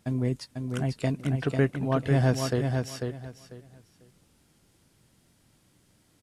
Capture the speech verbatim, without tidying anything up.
language, language I can interpret I can what he has said. Has said.